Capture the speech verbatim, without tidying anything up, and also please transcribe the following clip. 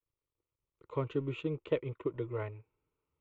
Contribution cap include the grant.